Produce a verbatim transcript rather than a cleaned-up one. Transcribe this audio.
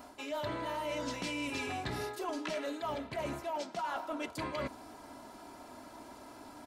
Unlikely. Too many long days gone by for me to